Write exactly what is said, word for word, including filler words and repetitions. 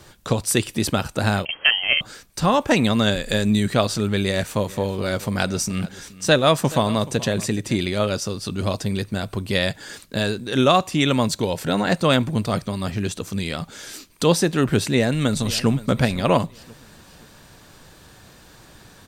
kortsiktig smerte her. Ta pengene Newcastle vil gi for, for, for Maddison. Selger for faen til Chelsea litt tidligere, så, så du har ting litt mer på G. La Tielemans gå, for han har ett år igjen på kontrakt og han har ikke lyst til å fornye. Da sitter du plutselig igjen med en sånn slump med penger da.